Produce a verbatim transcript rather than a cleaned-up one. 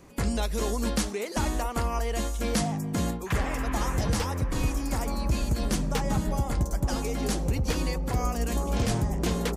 नखरों नूं पूरे लाडां नाल रखिया वैन दा इलाज पी जी आई वी नहीं हुंदा आपां कट्टांगे जरूर जी ने पाल रखिया